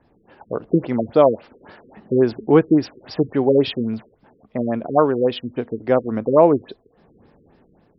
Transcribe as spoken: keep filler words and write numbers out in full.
or thinking myself, is with these situations and our relationship with government, they're always